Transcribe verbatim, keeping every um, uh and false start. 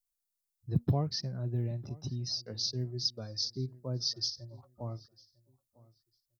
The parks and other entities are serviced by a statewide system of parks.